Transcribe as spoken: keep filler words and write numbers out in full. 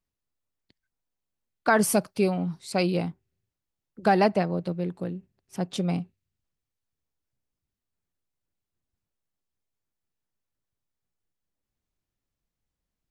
कर सकती हूँ, सही है। गलत है वो तो बिल्कुल, सच में।